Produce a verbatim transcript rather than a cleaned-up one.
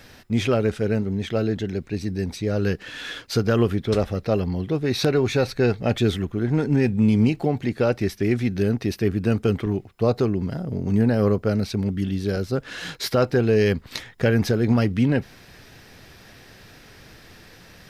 nici la referendum, nici la alegerile prezidențiale să dea lovitura fatală Moldovei, să reușească acest lucru. Deci nu, nu e nimic complicat, este evident, este evident pentru toată lumea. Uniunea Europeană se mobilizează, statele care înțeleg mai bine